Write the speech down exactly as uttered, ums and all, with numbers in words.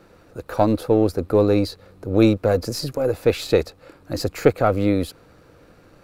The contours, the gullies, the weed beds, this is where the fish sit. And it's a trick I've used